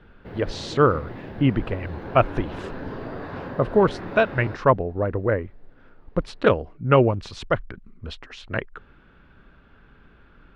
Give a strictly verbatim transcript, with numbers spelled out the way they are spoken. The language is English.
Yes, sir, he became a thief. Of course, that made trouble right away, but still no one suspected Mister Snake.